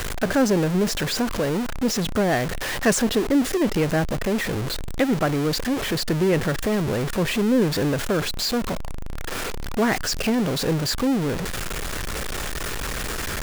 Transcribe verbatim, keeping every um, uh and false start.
A cousin of Mister Suckling, Missus Bragg, has such an infinity of applications. Everybody was anxious to be in her family, for she moves in the first circle. Wax candles in the schoolroom.